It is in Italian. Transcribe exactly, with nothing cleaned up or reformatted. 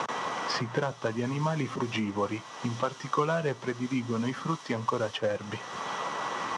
Si tratta di animali frugivori, in particolare prediligono i frutti ancora acerbi.